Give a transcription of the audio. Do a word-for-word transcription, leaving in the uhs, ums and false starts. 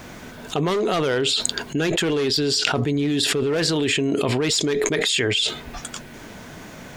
Among others, nitrolyses have been used for the resolution of racemic mixtures.